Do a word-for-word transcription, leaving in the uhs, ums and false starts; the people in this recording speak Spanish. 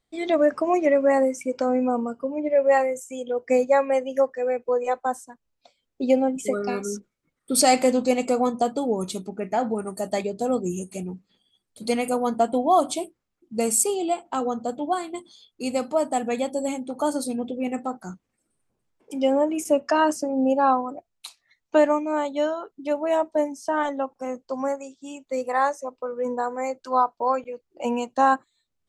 Yo le voy, ¿cómo yo le voy a decir esto a mi mamá? ¿Cómo yo le voy a decir lo que ella me dijo que me podía pasar? Y yo no le hice Bueno, caso. tú sabes que tú tienes que aguantar tu boche, porque está bueno que hasta yo te lo dije que no. Tú tienes que aguantar tu boche, decirle, aguantar tu vaina, y después tal vez ya te dejen tu casa si no tú vienes para acá. Yo no le hice caso y mira ahora. Pero nada, yo, yo voy a pensar en lo que tú me dijiste y gracias por brindarme tu apoyo en esta